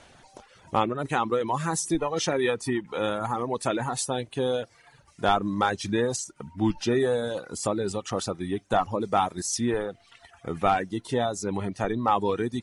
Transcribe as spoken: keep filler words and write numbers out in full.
ممنونم که همراه ما هستید. آقای شریعتی، همه مطلع هستن که در مجلس بودجه سال هزار و چهارصد و یک در حال بررسیه و یکی از مهمترین مواردی